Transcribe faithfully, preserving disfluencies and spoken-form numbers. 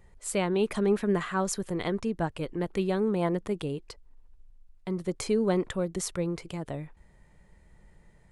Sammy, coming from the house with an empty bucket, met the young man at the gate, and the two went toward the spring together.